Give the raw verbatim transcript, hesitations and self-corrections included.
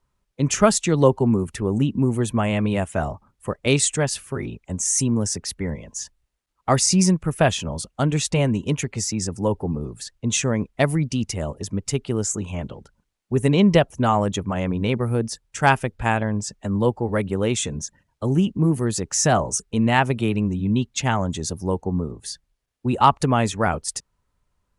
Entrust your local move to Elite Movers Miami F L for a stress-free and seamless experience. Our seasoned professionals understand the intricacies of local moves, ensuring every detail is meticulously handled. With an in-depth knowledge of Miami neighborhoods, traffic patterns, and local regulations, Elite Movers excels in navigating the unique challenges of local moves. We optimize routes to